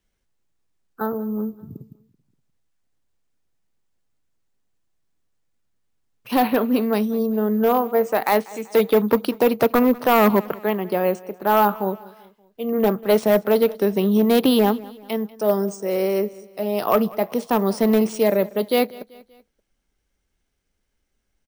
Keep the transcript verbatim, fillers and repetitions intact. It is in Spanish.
Ah, claro, me imagino, no, pues a- así estoy yo un poquito ahorita con mi trabajo, porque bueno, ya ves que trabajo en una empresa de proyectos de ingeniería, entonces eh, ahorita que estamos en el cierre de proyecto,